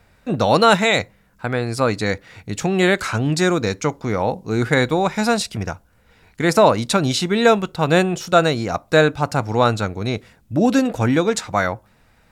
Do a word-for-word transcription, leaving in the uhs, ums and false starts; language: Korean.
너나 해 하면서 이제 총리를 강제로 내쫓고요. 의회도 해산시킵니다. 그래서 이천이십일 년부터는 수단의 이 압델 파타 부르한 장군이 모든 권력을 잡아요.